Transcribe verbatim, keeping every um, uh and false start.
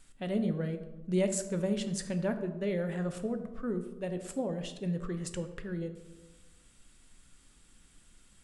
At any rate, the excavations conducted there have afforded proof that it flourished in the prehistoric period.